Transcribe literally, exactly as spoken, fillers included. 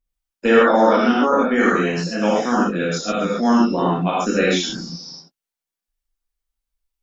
There are a number of variants and alternatives of the Kornblum observations.